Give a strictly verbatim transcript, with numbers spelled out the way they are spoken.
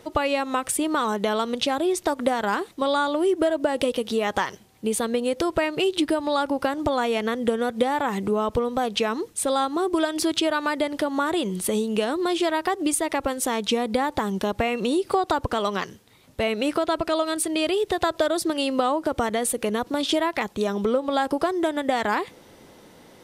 upaya maksimal dalam mencari stok darah melalui berbagai kegiatan. Di samping itu, P M I juga melakukan pelayanan donor darah dua puluh empat jam selama bulan suci Ramadan kemarin, sehingga masyarakat bisa kapan saja datang ke P M I Kota Pekalongan. P M I Kota Pekalongan sendiri tetap terus mengimbau kepada segenap masyarakat yang belum melakukan donor darah